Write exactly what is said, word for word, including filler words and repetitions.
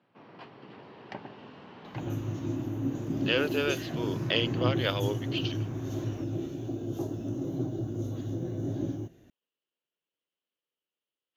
Evet evet, bu Aang var ya, hava bükücü.